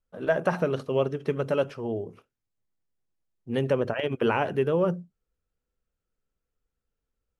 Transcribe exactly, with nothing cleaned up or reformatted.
لا، تحت الاختبار دي بتبقى ثلاث شهور، ان انت متعين بالعقد دوت.